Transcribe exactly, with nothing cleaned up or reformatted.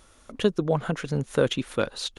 Chapter the one hundred thirty-first.